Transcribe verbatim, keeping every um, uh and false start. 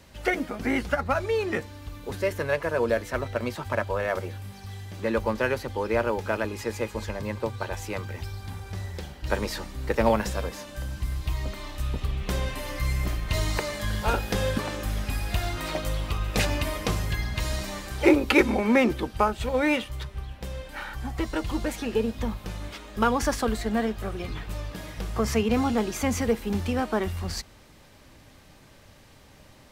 Dentro de esta familia. Ustedes tendrán que regularizar los permisos para poder abrir. De lo contrario, se podría revocar la licencia de funcionamiento para siempre. Permiso. Que tenga buenas tardes. Ah. ¿En qué momento pasó esto? No te preocupes, Jilguerito. Vamos a solucionar el problema. Conseguiremos la licencia definitiva para el funcionamiento.